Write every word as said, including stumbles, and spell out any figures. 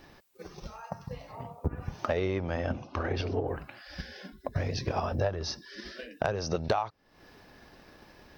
Amen. Praise the Lord. Praise God. That is that is the doctrine